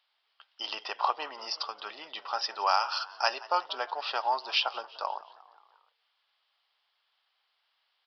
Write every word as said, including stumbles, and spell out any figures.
Il était Premier ministre de l'île du Prince-Édouard à l'époque de la conférence de Charlottetown.